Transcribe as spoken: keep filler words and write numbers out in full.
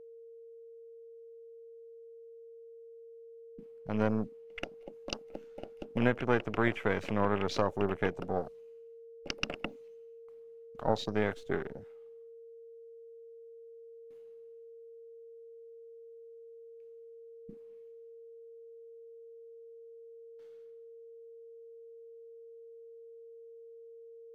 And then manipulate the breech face in order to self-lubricate the bolt. Also the exterior.